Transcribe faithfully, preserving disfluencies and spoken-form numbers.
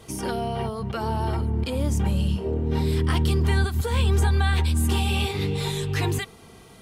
So about is me. I can feel the flames on my skin. Crimson